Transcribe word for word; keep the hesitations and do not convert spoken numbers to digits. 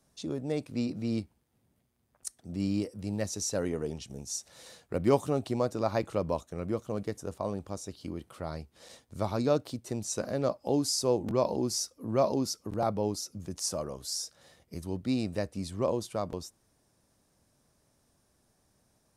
she would make the the the the necessary arrangements. Rabbi Yochanan kimat elahai krabach, and Rabbi Yochanan would get to the following pasuk, he would cry, V'haya ki timsa'ena oso ra'os ra'os rabos vitzaros. It will be that these ra'os rabos